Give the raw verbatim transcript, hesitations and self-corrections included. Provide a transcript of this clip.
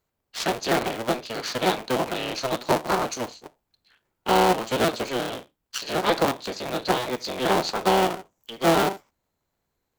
像这样的一个问题和食量对我们人生的拓宽和祝福。呃，我觉得就是其实爱豆最近的这样一个经历让我想到一个